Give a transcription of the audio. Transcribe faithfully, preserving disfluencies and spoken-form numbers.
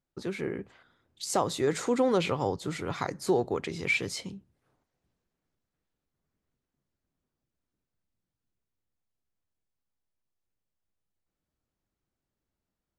就是小学、初中的时候，就是还做过这些事情。